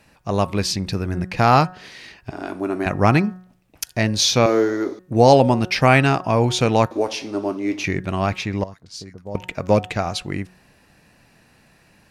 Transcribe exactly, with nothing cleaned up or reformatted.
I love listening to them in the car uh, when I'm out running. And so while I'm on the trainer, I also like watching them on YouTube, and I actually like to see the vod- a vodcast where you've